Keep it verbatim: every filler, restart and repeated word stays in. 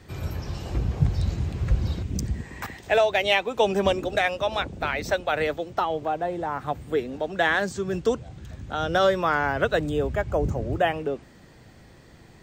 Hello cả nhà, cuối cùng thì mình cũng đang có mặt tại sân Bà Rịa Vũng Tàu. Và đây là học viện bóng đá Juventus, à, nơi mà rất là nhiều các cầu thủ đang được